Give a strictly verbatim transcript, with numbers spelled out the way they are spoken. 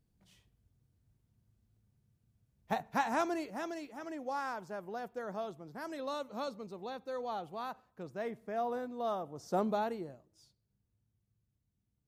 How, how many, how many, how many wives have left their husbands? How many love, husbands have left their wives? Why? Because they fell in love with somebody else.